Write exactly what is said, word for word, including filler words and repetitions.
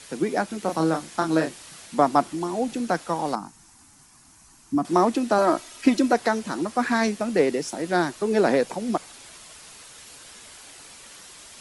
thì huyết áp chúng ta tăng lên và mạch máu chúng ta co lại. Mạch máu chúng ta, khi chúng ta căng thẳng, nó có hai vấn đề để xảy ra, có nghĩa là hệ thống mạch